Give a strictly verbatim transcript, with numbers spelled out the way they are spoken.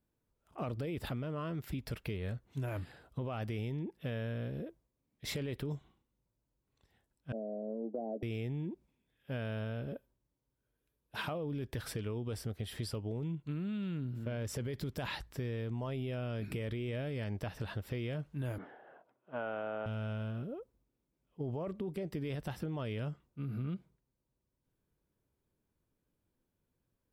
أرضية حمام عام في تركيا. نعم. وبعدين آه شلته آه وبعدين آه حاولت تغسله بس ما كانش فيه صابون، فسبته تحت مية جارية يعني تحت الحنفية. نعم. آه وبرضو كانت ايديها تحت المية.